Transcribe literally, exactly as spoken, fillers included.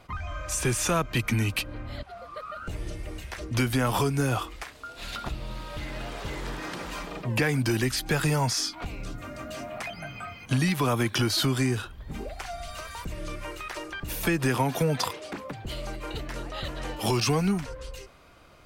C'est ça, pique-nique. Deviens runner. Gagne de l'expérience. Livre avec le sourire. Fais des rencontres. Rejoins-nous.